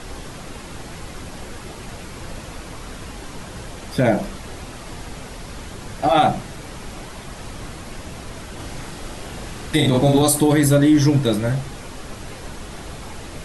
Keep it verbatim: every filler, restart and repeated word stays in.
Certo. Ah, sim, então com duas torres ali juntas, né?